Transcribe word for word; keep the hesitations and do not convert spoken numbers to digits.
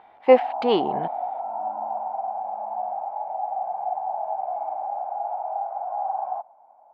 fifteen,